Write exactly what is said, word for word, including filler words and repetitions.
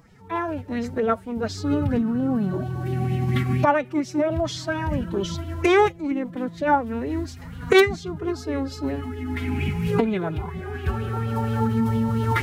Desde la fundación del mundo, para que seamos santos e irreprocháveis en su presencia en el amor.